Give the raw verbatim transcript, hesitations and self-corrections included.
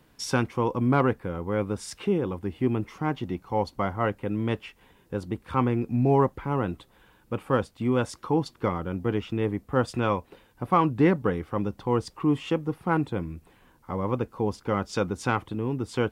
Central America, where the scale of the human tragedy caused by Hurricane Mitch is becoming more apparent. But first, U S Coast Guard and British Navy personnel have found debris from the tourist cruise ship the Phantom. However, the Coast Guard said this afternoon the search